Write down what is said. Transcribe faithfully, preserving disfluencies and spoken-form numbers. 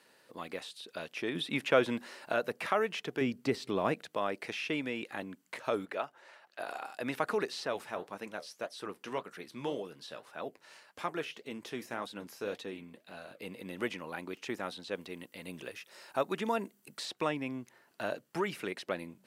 my guests uh, choose. You've chosen uh, The Courage to Be Disliked by Kashimi and Koga. Uh, I mean, if I call it self-help, I think that's that's sort of derogatory. It's more than self-help. Published in two thousand thirteen uh, in, in original language, two thousand seventeen in English. Uh, would you mind explaining, uh, briefly explaining